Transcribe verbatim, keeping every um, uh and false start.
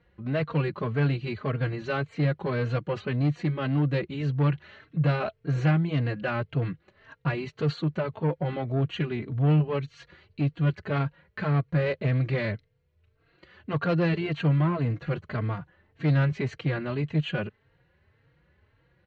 nekoliko velikih organizacija koje zaposlenicima nude izbor da zamijene datum, a isto su tako omogućili Woolworths i tvrtka K P M G. No kada je riječ o malim tvrtkama, financijski analitičar